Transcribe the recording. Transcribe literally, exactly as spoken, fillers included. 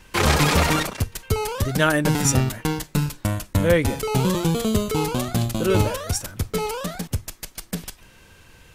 Did not end up the same way. Very good. A little bit better this time.